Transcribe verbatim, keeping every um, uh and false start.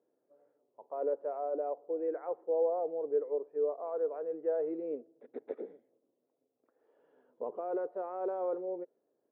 وقال تعالى: خذ العفو وأمر بالعرف وأعرض عن الجاهلين. وقال تعالى: والمؤمن